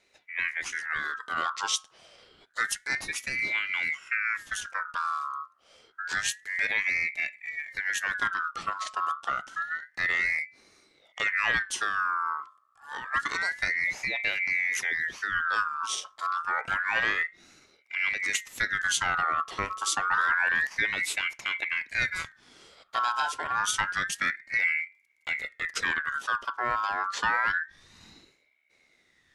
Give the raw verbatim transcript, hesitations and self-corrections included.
This is weird. Uh, just, it's interesting. I know he physically just not at all, but it was not that intense to my top. But I, I wanted to, uh, with anything, hold on those on your fingers. And I got, I gotta, I gotta just figure this out, or I'll talk to somebody, I gotta hold myself to when I look. And then that's one of those subjects that, when I get the two to be effective on, I'll try.